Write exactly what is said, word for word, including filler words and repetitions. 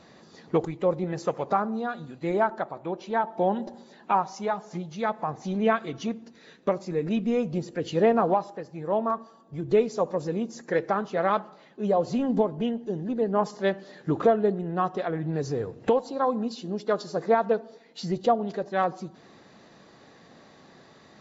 Locuitori din Mesopotamia, Iudeea, Capadocia, Pont, Asia, Frigia, Pamfilia, Egipt, părțile Libiei, dinspre Cirena, oaspeți din Roma, iudei sau prozeliți, cretani și arabi, îi auzind vorbind în limbile noastre lucrările minunate ale lui Dumnezeu. Toți erau uimiți și nu știau ce să creadă și ziceau unii către alții: